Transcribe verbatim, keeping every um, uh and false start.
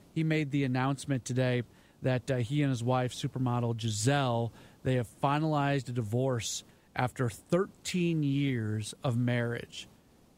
he made the announcement today that uh, he and his wife, supermodel Gisele, they have finalized a divorce after thirteen years of marriage.